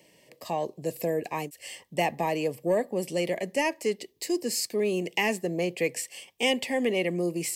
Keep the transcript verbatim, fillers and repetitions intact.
called The Third Eye. That body of work was later adapted to the screen as The Matrix and Terminator movies.